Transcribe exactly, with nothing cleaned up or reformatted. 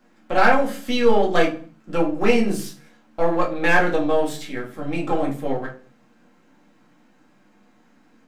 But I don't feel like the wins are what matter the most here for me going forward.